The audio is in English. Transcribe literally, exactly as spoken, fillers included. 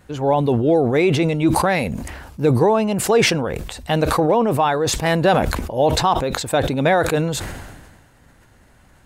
were on the war raging in Ukraine, the growing inflation rate, and the coronavirus pandemic, all topics affecting Americans